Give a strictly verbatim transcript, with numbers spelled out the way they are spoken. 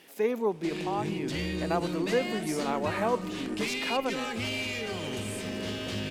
Favor will be upon you, and I will deliver you, and I will help you. This covenant